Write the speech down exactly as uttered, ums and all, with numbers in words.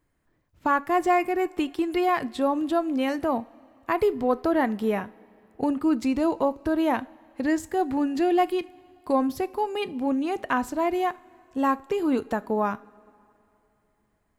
ᱯᱷᱟᱸᱠᱟ ᱡᱟᱭᱜᱟ ᱨᱮ ᱛᱤᱠᱤᱱ ᱨᱮᱭᱟᱜ ᱡᱚᱢ ᱡᱚᱢ ᱧᱮᱞ ᱫᱚ ᱟᱹᱰᱤ ᱵᱚᱛᱚᱨᱟᱱ ᱜᱮᱭᱟ ᱾ ᱩᱱᱠᱩ ᱡᱤᱨᱟᱹᱣ ᱚᱠᱛᱚ ᱨᱮᱭᱟᱜ ᱨᱟᱹᱥᱠᱟᱹ ᱵᱷᱩᱸᱡᱟᱹᱣ ᱞᱟᱹᱜᱤᱫ ᱠᱚᱢ ᱥᱮ ᱠᱚᱢ ᱢᱤᱫ ᱵᱩᱱᱤᱭᱟᱹᱫ ᱟᱥᱨᱟᱭ ᱨᱮᱭᱟᱜ ᱞᱟᱹᱠᱛᱤ ᱦᱩᱭᱩᱜ ᱛᱟᱠᱚᱣᱟ ᱾